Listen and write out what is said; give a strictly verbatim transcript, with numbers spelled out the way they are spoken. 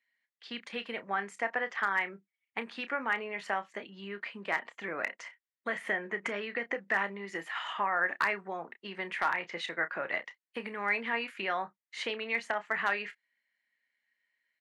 Keep taking it one step at a time and keep reminding yourself that you can get through it. Listen, the day you get the bad news is hard. I won't even try to sugarcoat it. Ignoring how you feel, shaming yourself for how you feel,